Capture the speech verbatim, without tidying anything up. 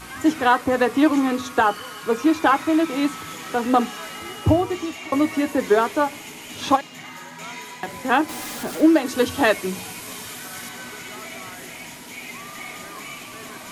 Grad Pervertierungen statt. Was hier stattfindet, ist, dass man positiv konnotierte Wörter scheut, ja? Unmenschlichkeiten.